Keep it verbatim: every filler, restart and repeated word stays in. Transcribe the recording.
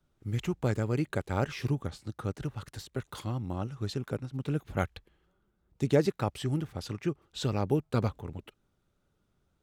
مےٚ چھ پیداواری قطار شروع گژھنہٕ خٲطرٕ وقتس پیٹھ خام مال حٲصل کرنس متعلق پھرٹھ، تکیاز کپسہِ ہنٛد فصل چھ سٔہلابو تباہ کوٚرمت۔